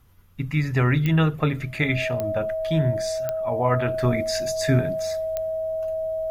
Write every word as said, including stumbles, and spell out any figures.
It is the original qualification that King's awarded to its students.